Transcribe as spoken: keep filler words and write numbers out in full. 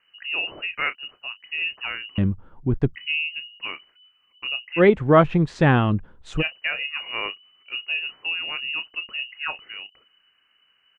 with the great rushing sound swept